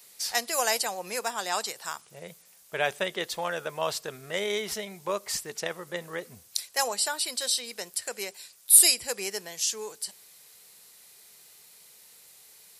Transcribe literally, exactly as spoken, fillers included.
And 对我来讲，我没有办法了解它。Okay, but I think it's one of the most amazing books that's ever been written. 但我相信这是一本特别、最特别的本书。